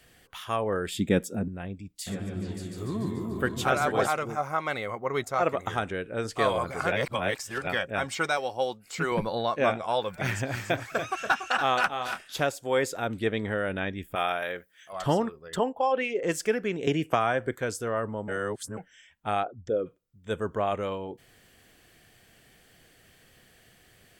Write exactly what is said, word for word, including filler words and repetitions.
power, she gets a ninety-two. Ooh. For out, out, out of how many? What are we talking? Out of one hundred. As a scale oh, of one hundred. Okay. You're good. Yeah. I'm sure that will hold true among yeah. all of these. uh, uh, chest voice, I'm giving her a ninety-five. Oh, tone tone quality is going to be an eighty-five because there are moments. Uh, the the vibrato.